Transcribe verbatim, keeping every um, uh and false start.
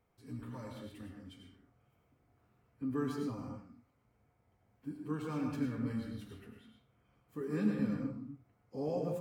in Christ who strengthens you. In verse nine, verse nine and ten are amazing scriptures. For in him all the